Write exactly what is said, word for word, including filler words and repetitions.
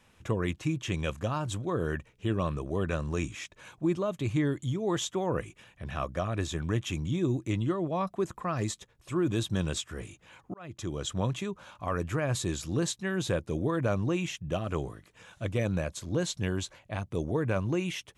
teaching of God's Word here on The Word Unleashed. We'd love to hear your story and how God is enriching you in your walk with Christ through this ministry. Write to us, won't you? Our address is listeners at the word unleashed dot org. Again, that's listeners at the word unleashed